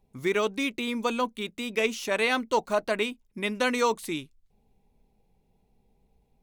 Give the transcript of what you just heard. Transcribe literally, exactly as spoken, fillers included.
ਵਿਰੋਧੀ ਟੀਮ ਵੱਲੋਂ ਕੀਤੀ ਗਈ ਸ਼ਰੇਆਮ ਧੋਖਾਧੜੀ ਨਿੰਦਣਯੋਗ ਸੀ।